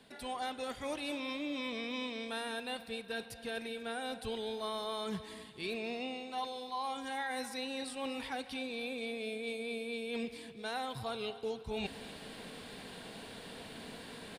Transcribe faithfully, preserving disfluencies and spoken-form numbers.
أبحر ما نفدت كلمات الله إن الله عزيز حكيم ما خلقكم